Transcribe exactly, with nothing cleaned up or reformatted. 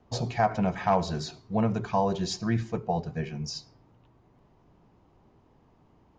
Also captain of Houses, one of the college's three football divisions.